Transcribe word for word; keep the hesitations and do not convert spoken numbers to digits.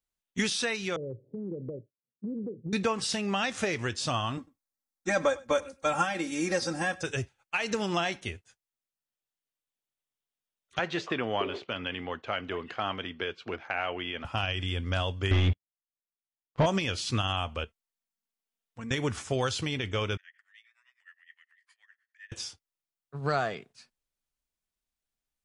You say you're a singer, but you don't sing my favorite song. Yeah, but but but Heidi, he doesn't have to. I don't like it. I just didn't want to spend any more time doing comedy bits with Howie and Heidi and Mel B. Call me a snob, but when they would force me to go to the green room where we would record bits, right?